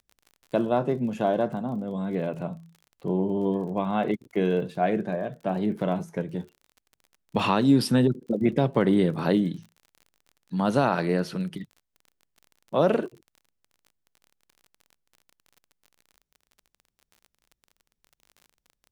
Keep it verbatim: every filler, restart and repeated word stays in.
कल रात एक मुशायरा था ना, मैं वहाँ गया था। तो वहाँ एक शायर था यार, ताहिर फराज करके। भाई उसने जो कविता पढ़ी है भाई, मजा आ गया सुन के। और